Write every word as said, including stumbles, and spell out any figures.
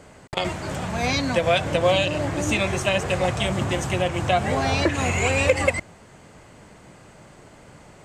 Bueno. Te voy, te voy a decir dónde está este vaquillo, me tienes que dar mi tabla. Bueno, bueno.